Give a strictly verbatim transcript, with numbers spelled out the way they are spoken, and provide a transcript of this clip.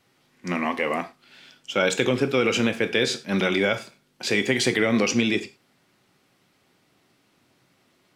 No, no, que va. O sea, este concepto de los N F Ts, en realidad, se dice que se creó en dos mil diez.